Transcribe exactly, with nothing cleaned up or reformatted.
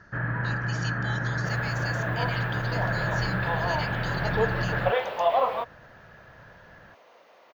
Participó doce veces en el Tour de Francia como director deportivo.